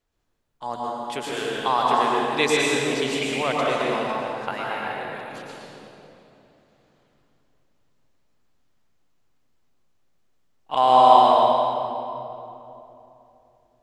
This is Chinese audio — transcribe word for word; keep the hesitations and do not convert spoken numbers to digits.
哦，就是啊，就是类似于机器人味儿之类的反应。哦